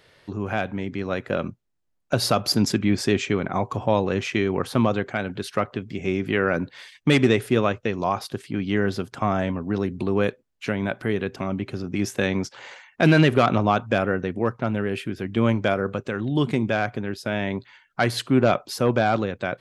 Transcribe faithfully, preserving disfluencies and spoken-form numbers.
who had maybe like a, a substance abuse issue, an alcohol issue, or some other kind of destructive behavior. And maybe they feel like they lost a few years of time or really blew it during that period of time because of these things. And then they've gotten a lot better. They've worked on their issues. They're doing better, but they're looking back and they're saying, I screwed up so badly at that